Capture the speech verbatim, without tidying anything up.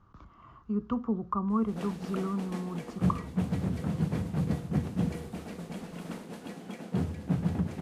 ютуб у лукоморья дуб зеленый мультик.